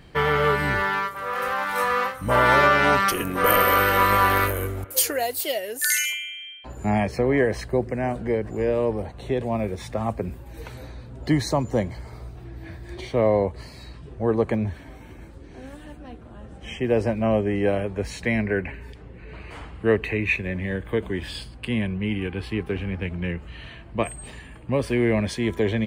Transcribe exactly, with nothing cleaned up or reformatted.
Mountain Man. Treasures. All right, so we are scoping out Goodwill. The kid wanted to stop and do something. So we're looking. I don't have my glasses. She doesn't know the uh, the standard rotation in here. Quick, we scan media to see if there's anything new. But mostly we want to see if there's any